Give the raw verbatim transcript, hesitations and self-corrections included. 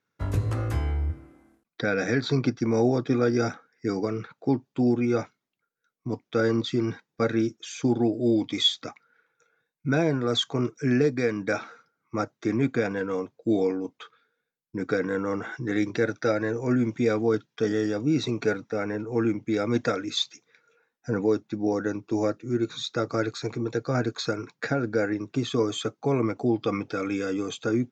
Täällä Helsinki, Timo Uotila ja hiukan kulttuuria, mutta ensin pari suru-uutista. Mäenlaskun legenda Matti Nykänen on kuollut. Nykänen on nelinkertainen olympiavoittaja ja viisinkertainen olympiamitalisti. Hän voitti vuoden tuhatyhdeksänsataakahdeksankymmentäkahdeksan Calgaryn kisoissa kolme kultamitalia, joista